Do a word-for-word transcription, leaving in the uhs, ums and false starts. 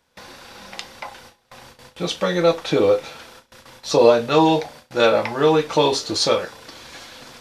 Just bring it up to it so I know that I'm really close to center.